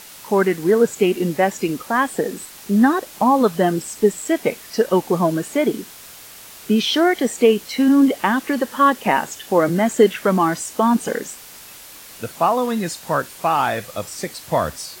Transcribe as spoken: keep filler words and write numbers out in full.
courted real estate investing classes, not all of them specific to Oklahoma City. Be sure to stay tuned after the podcast for a message from our sponsors. The following is part five of six parts